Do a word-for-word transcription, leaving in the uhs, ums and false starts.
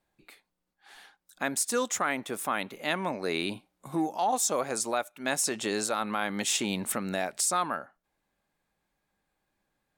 I'm still trying to find Emily, who also has left messages on my machine from that summer.